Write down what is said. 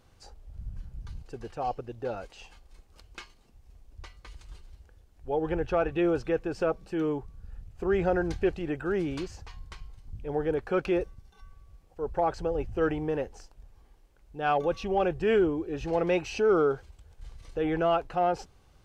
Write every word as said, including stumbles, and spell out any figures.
to the top of the Dutch. What we're going to try to do is get this up to three hundred fifty degrees, and we're going to cook it for approximately thirty minutes. Now what you want to do is you want to make sure that you're not constantly